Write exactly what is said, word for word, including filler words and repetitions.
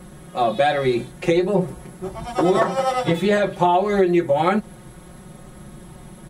uh, battery cable, or if you have power in your barn,